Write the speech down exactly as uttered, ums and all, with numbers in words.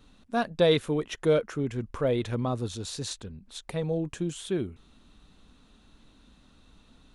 That day for which Gertrude had prayed her mother's assistance came all too soon.